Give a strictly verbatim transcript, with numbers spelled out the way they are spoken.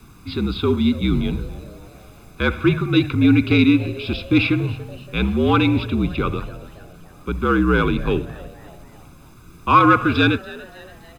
in the Soviet Union have frequently communicated suspicion and warnings to each other, but very rarely hope. Our representatives